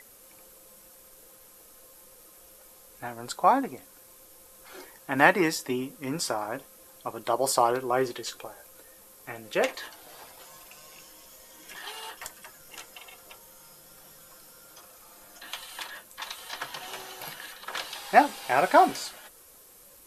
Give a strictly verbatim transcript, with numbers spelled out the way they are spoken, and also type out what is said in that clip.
Now everyone's quiet again. And that is the inside of a double-sided Laserdisc player. And eject. Now, out it comes.